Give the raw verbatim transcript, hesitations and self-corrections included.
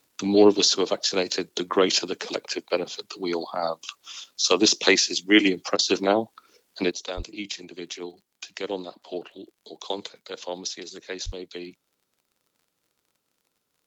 the more of us who are vaccinated, the greater the collective benefit that we all have. So this pace is really impressive now, and it's down to each individual to get on that portal or contact their pharmacy, as the case may be,